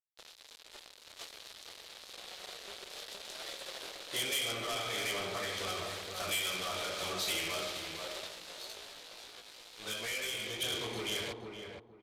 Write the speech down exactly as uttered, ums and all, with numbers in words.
என்னை நன்றாக இறைவன் படைக்கலாம், தன்னை நன்றாக கவனம் செய்வார். இந்த மேடையில் பெற்றிருக்கக்கூடிய